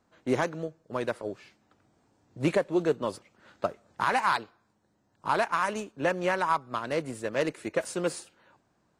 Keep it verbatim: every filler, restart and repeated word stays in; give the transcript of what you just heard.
يهاجموا وما يدافعوش. دي كانت وجهه نظر. طيب علاء علي علاء علي لم يلعب مع نادي الزمالك في كأس مصر